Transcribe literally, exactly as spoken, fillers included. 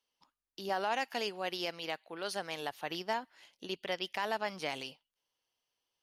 I alhora que li guaria miraculosament la ferida, li predicà l'Evangeli.